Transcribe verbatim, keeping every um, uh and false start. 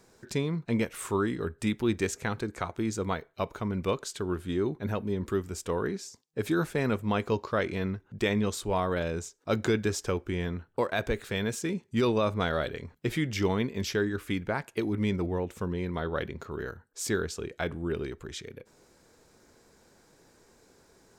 team and get free or deeply discounted copies of my upcoming books to review and help me improve the stories? If you're a fan of Michael Crichton, Daniel Suarez, A Good Dystopian, or epic fantasy, you'll love my writing. If you join and share your feedback, it would mean the world for me in my writing career. Seriously, I'd really appreciate it.